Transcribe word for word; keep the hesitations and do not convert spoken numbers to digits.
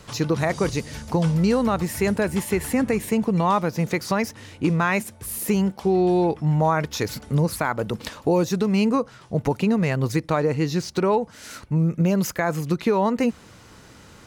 do recorde com mil novecentas e sessenta e cinco novas infecções e mais cinco mortes no sábado. Hoje, domingo, um pouquinho menos. Vitória registrou menos casos do que ontem.